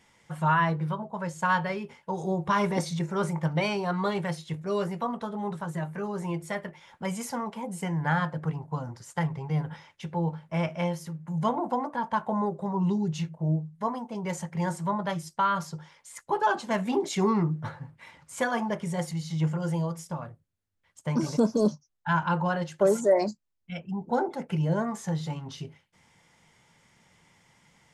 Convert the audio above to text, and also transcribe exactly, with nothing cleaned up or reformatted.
Vibe, vamos conversar. Daí o, o pai veste de Frozen também, a mãe veste de Frozen, vamos todo mundo fazer a Frozen, etcétera. Mas isso não quer dizer nada por enquanto, você tá entendendo? Tipo, é, é, se- vamos, vamos tratar como, como lúdico, vamos entender essa criança, vamos dar espaço. Se- Quando ela tiver vinte e um, se ela ainda quiser se vestir de Frozen, é outra história. Você tá entendendo? A- Agora, tipo assim, Pois é. é, enquanto é criança, gente.